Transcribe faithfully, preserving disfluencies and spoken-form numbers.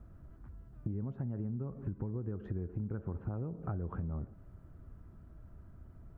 Iremos añadiendo el polvo de óxido de zinc reforzado al eugenol.